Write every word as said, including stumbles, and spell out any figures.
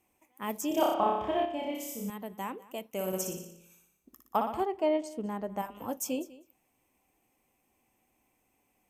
आज अठारह कैरेट सुनार दाम केते अछि? अठारह कैरेट सुनार दाम अछि